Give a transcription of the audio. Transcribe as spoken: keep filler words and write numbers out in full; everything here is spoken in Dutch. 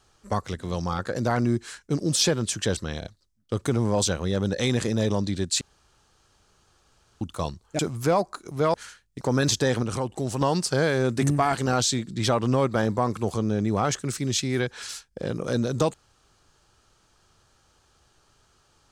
makkelijker wil maken. En daar nu een ontzettend succes mee hebt. Dat kunnen we wel zeggen. Want jij bent de enige in Nederland die dit goed kan. Ja. Dus welk, welk, ik kwam mensen tegen met een groot convenant. Hè, dikke mm. pagina's. Die, die zouden nooit bij een bank nog een uh, nieuw huis kunnen financieren. En, en dat...